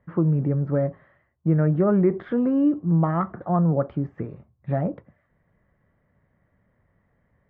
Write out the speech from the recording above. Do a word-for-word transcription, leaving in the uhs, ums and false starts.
mediums where, you know, you're literally marked on what you say, right?